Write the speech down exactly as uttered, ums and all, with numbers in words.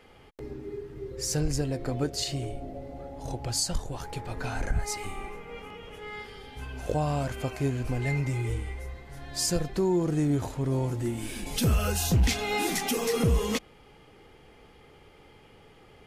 سلزله کبد شي خو په سخت وخت کې په کار راځي. خوار فقیر ملنګ دی وي سرتور دی وي خورور دی وي.